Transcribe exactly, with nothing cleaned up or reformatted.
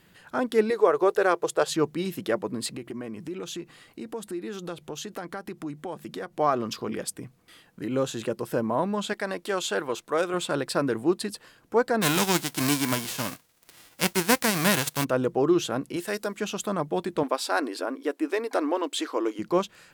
Αν και λίγο αργότερα αποστασιοποιήθηκε από την συγκεκριμένη δήλωση, υποστηρίζοντας πως ήταν κάτι που υπόθηκε από άλλον σχολιαστή. Δηλώσεις για το θέμα όμως έκανε και ο Σέρβος πρόεδρος Αλεξάντερ Βούτσιτς, που έκανε λόγο για κυνήγι μαγισσών. Επί δέκα ημέρες τον ταλαιπωρούσαν, ή θα ήταν πιο σωστό να πω ότι τον βασάνιζαν, γιατί δεν ήταν μόνο ψυχολογικός,